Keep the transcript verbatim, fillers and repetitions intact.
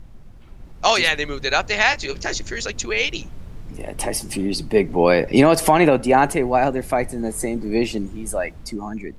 Oh yeah, they moved it up. They had to. Tyson Fury's like two eighty. Yeah, Tyson Fury's a big boy. You know what's funny though? Deontay Wilder fights in the same division. He's like two hundred.